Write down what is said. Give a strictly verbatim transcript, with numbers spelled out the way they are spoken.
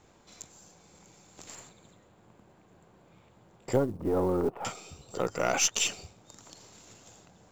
как делают какашки.